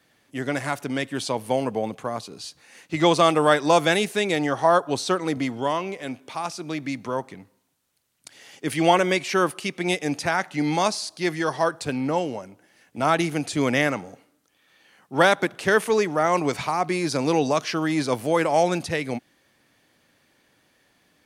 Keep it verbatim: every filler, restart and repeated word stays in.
You're going to have to make yourself vulnerable in the process. He goes on to write, love anything and your heart will certainly be wrung and possibly be broken. If you want to make sure of keeping it intact, you must give your heart to no one, not even to an animal. Wrap it carefully round with hobbies and little luxuries. Avoid all entanglement.